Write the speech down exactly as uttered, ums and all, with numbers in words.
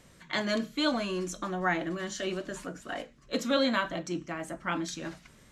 And then feelings on the right. I'm going to show you what this looks like. It's really not that deep, guys, I promise you.